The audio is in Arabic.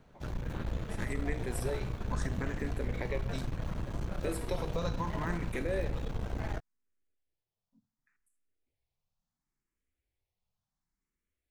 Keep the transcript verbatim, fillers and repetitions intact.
فاهمني انت ازاي؟ واخد بالك انت من الحاجات دي؟ لازم تاخد بالك برضه معايا من الكلام.